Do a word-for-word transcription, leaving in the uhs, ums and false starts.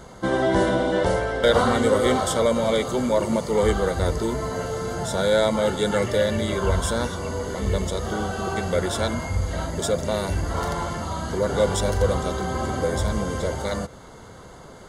Bismillahirrahmanirrahim. Assalamualaikum warahmatullahi wabarakatuh. Saya Mayor Jenderal T N I Irwansyah, Pangdam satu Bukit Barisan, beserta keluarga besar Kodam satu Bukit Barisan mengucapkan